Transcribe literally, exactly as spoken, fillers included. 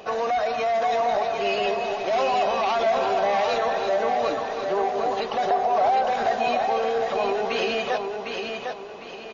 أيان يوم الدين يوم هم على النار يفتنون ذوقوا فتنتكم هذا الذي كنتم به